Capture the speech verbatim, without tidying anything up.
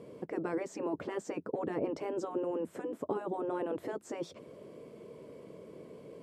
Barissimo Classic oder Intenso nun fünf Euro neunundvierzig.